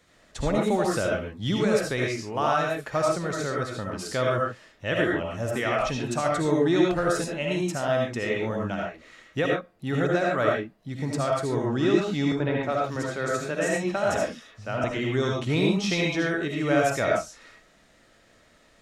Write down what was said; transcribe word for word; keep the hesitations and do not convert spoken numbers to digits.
twenty-four seven, U S-based live customer service from Discover. Everyone has the option to talk to a real person anytime, day or night. Yep, you heard that right. You can talk to a real human in customer service at any time. Sounds like a real game changer if you ask us.